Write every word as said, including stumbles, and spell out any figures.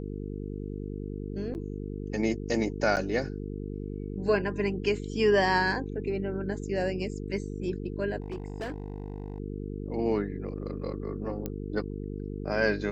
¿Mm? En, I- en Italia. Bueno, pero ¿en qué ciudad? Porque viene de una ciudad en específico la pizza. Uy, no, no, no, no, no. Yo, a ver, yo